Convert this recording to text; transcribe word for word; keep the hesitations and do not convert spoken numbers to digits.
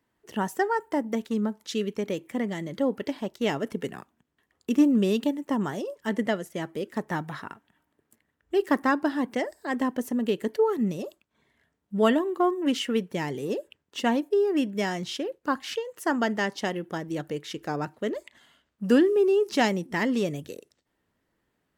රසවත් අත්දැකීමක් ජීවිතයට එක් කරගන්නට ඔබට හැකියාව තිබෙනවා. ඉතින් මේ ගැන තමයි අද දවසේ අපේ කතාබහ. මේ කතාබහට අද අප සමග එකතු වන්නේ වොලොංගොං විශ්වවිද්‍යාලයේ ජෛවීය විද්‍යාංශයේ පක්ෂීන් සම්බන්ධාචාර්ය උපාධි අපේක්ෂිකාවක් වන දුල්මිනී ජයනිතා ලියනගේ.